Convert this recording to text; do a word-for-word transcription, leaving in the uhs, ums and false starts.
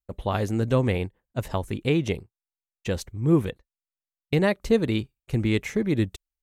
applies in the domain of healthy aging. Just move it. Inactivity can be attributed